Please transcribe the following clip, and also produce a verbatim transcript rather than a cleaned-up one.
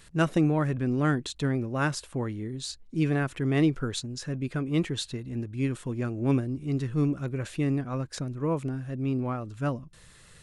Nothing more had been learnt during the last four years, even after many persons had become interested in the beautiful young woman into whom Agrafena Alexandrovna had meanwhile developed.